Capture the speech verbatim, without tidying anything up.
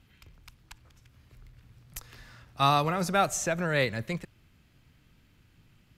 Uh, when I was about seven or eight, and I think that